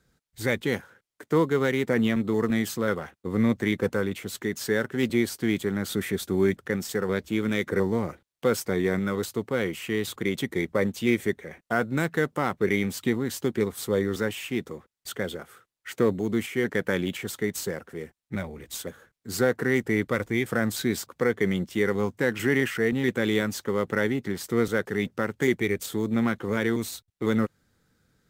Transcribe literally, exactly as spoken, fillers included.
За тех, кто говорит о нем дурные слова. Внутри католической церкви действительно существует консервативное крыло, постоянно выступающее с критикой понтифика. Однако Папа Римский выступил в свою защиту, сказав, что будущее католической церкви на улицах. Закрытые порты. Франциск прокомментировал также решение итальянского правительства закрыть порты перед судном «Аквариус» в